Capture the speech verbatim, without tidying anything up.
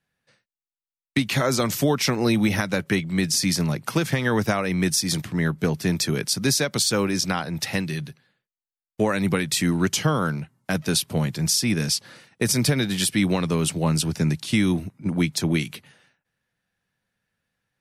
because unfortunately we had that big mid-season like cliffhanger without a mid-season premiere built into it. So this episode is not intended for anybody to return at this point and see this. It's intended to just be one of those ones within the queue week to week.